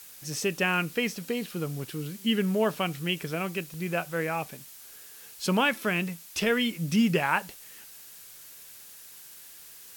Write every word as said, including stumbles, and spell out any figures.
to sit down face to face with him, which was even more fun for me because I don't get to do that very often. So my friend, Terry Deedat,